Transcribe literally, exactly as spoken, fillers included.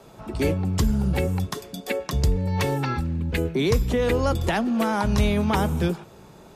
ඒ කෙල්ල දැම්මානේ මට